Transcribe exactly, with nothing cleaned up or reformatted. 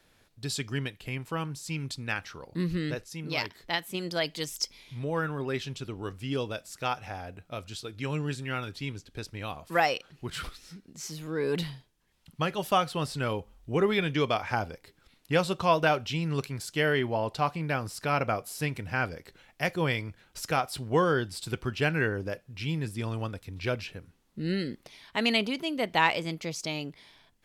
disagreement came from seemed natural. Mm-hmm. That seemed yeah, like that seemed like just more in relation to the reveal that Scott had of just like the only reason you're on the team is to piss me off. Right. Which was this is rude. Michael Fox wants to know, what are we going to do about Havoc? He also called out Jean looking scary while talking down Scott about Synch and Havoc, echoing Scott's words to the progenitor that Jean is the only one that can judge him. Mm. I mean, I do think that that is interesting.